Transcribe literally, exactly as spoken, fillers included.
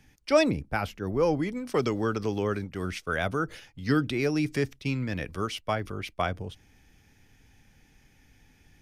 Join me, Pastor Will Whedon, for the Word of the Lord endures forever, your daily fifteen-minute verse-by-verse Bible